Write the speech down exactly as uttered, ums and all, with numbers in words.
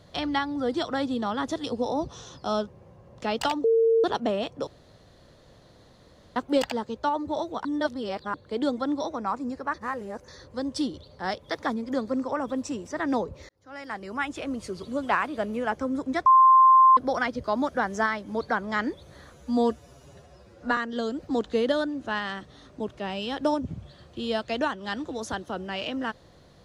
Em đang giới thiệu đây thì nó là chất liệu gỗ. uh, Cái tom rất là bé, độ đặc biệt là cái tom gỗ của Underviet, cái đường vân gỗ của nó thì như các bác thấy vân chỉ đấy, tất cả những cái đường vân gỗ là vân chỉ rất là nổi. Cho nên là nếu mà anh chị em mình sử dụng hương đá thì gần như là thông dụng nhất. Bộ này thì có một đoạn dài, một đoạn ngắn, một bàn lớn, một ghế đơn và một cái đôn. Thì cái đoạn ngắn của bộ sản phẩm này em là